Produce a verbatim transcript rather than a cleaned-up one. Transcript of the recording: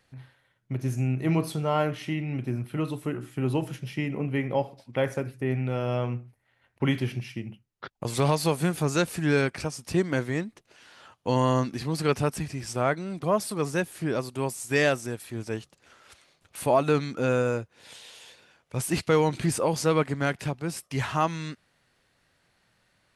mit diesen emotionalen Schienen, mit diesen philosophi philosophischen Schienen und wegen auch gleichzeitig den ähm, politischen Schienen. Also da hast du auf jeden Fall sehr viele klasse Themen erwähnt. Und ich muss sogar tatsächlich sagen, du hast sogar sehr viel, also du hast sehr, sehr viel recht. Vor allem, äh, was ich bei One Piece auch selber gemerkt habe, ist, die haben